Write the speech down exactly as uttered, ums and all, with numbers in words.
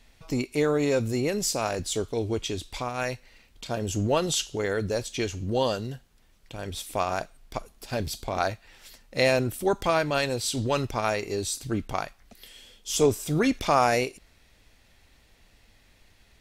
the area of the inside circle, which is pi times one squared. That's just one times phi, pi, times pi. And four pi minus one pi is three pi. So three pi